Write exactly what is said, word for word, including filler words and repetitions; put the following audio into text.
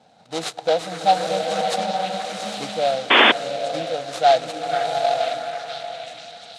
This doesn't come with a Bluetooth because these are decided.